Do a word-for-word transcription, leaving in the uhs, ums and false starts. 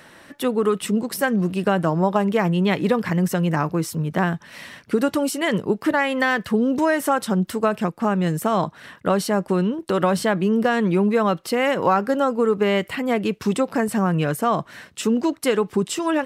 쪽으로 중국산 무기가 넘어간 게 아니냐 이런 가능성이 나오고 있습니다. 교도통신은 우크라이나 동부에서 전투가 격화하면서 러시아군 또 러시아 민간 용병업체 와그너 그룹의 탄약이 부족한 상황이어서 중국제로 보충을 한